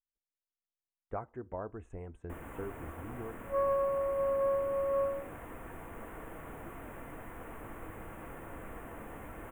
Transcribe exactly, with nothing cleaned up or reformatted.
Doctor Barbara Sampson served as New York.